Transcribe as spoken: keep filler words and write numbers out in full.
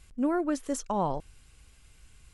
Nor was this all.